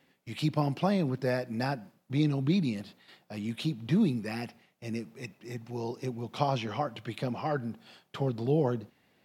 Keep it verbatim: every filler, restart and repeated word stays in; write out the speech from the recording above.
You keep on playing with that and not being obedient. Uh, you keep doing that, and it, it it will it will cause your heart to become hardened toward the Lord.